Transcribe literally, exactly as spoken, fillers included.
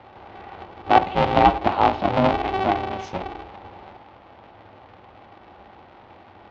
but he left the house alone and went missing.